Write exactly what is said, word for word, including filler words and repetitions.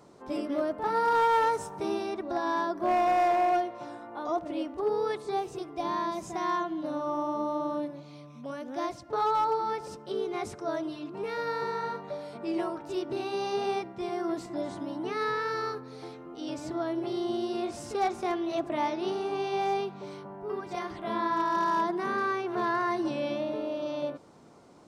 Ты мой пастырь благой, о, прибудь же всегда со мной. Мой Господь, и на склоне дня льну к Тебе, Ты услышь меня, и свой мир сердце мне пролей, будь охраной моей.